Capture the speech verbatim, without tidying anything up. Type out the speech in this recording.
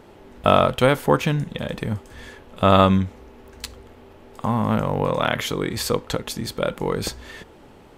Uh, do I have fortune? Yeah, I do. Um, I will actually silk touch these bad boys.